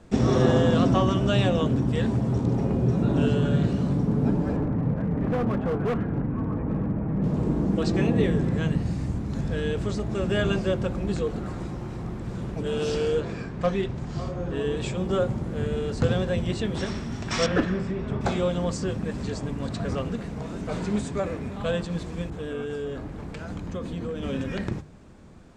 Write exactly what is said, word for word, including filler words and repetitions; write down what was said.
Ee, hatalarından yararlandık diye. Ee, güzel maç oldu. Başka ne diyebilirim yani? E, fırsatları değerlendiren takım biz olduk. E, tabii e, şunu da e, söylemeden geçemeyeceğim. Kalecimizin çok iyi oynaması neticesinde bu maçı kazandık. Kalecimiz süper. Kalecimiz bugün e, çok iyi bir oyun oynadı.